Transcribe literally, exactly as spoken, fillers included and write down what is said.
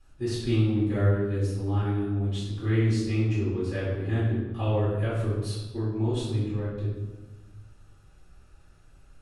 This being regarded as the line on which the greatest danger was apprehended, our efforts were mostly directed